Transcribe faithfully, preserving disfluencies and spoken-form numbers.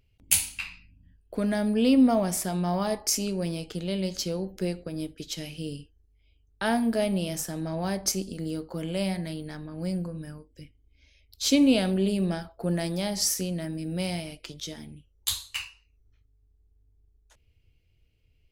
Kuna mlima wa samawati wenye kilele cheupe kwenye picha hii. Anga ni ya samawati iliyokolea na ina mawingu meupe. Chini ya mlima kuna nyasi na mimea ya kijani.